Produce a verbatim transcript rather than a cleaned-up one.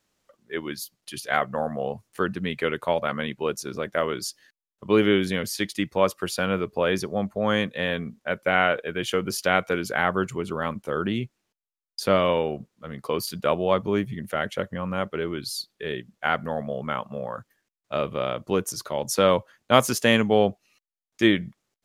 it was just abnormal for DeMeco to call that many blitzes. Like that was, I believe it was, you know, sixty plus percent of the plays at one point. And at that, they showed the stat that his average was around thirty. So, I mean, close to double, I believe. You can fact check me on that, but it was a abnormal amount more of uh, blitzes called. So not sustainable. Dude,